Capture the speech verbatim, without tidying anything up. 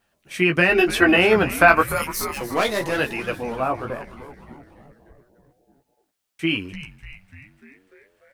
She abandons her name and fabricates a white identity that will allow her to act. She